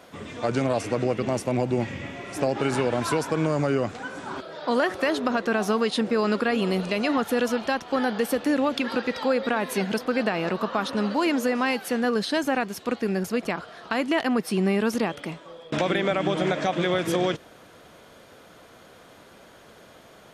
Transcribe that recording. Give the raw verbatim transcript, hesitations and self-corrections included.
Один раз, это было в пятнадцатом году, стал призером. Все остальное мое. Олег теж багаторазовий чемпіон України. Для нього це результат понад десяти років кропіткої праці. Розповідає, рукопашним боєм займається не лише заради спортивних звитяг, а й для емоційної розрядки. Во время роботи накоплюється